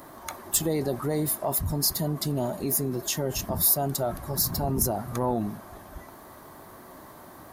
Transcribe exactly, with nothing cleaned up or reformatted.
Today the grave of Constantina is in the church of Santa Costanza, Rome.